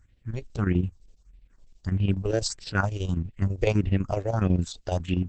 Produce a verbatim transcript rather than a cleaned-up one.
victory, and he blessed Shaheen and bade him arouse Tajib.